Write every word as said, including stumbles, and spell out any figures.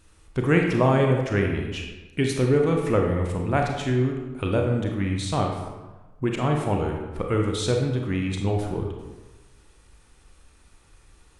The Great Line of Drainage is the river flowing from latitude eleven degrees south, which I followed for over seven degrees northward.